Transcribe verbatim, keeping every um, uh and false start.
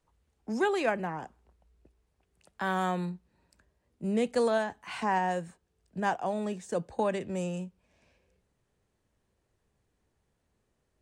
really are not. Um, Nicola have not only supported me